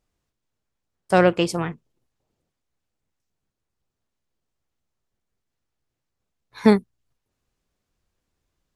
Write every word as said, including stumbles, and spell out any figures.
todo lo que hizo mal.